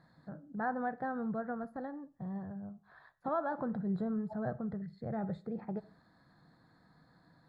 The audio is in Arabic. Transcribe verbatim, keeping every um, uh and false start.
بعد ما ارجع من بره مثلا، آه، سواء بقى كنت في الجيم، سواء كنت في الشارع بشتري حاجات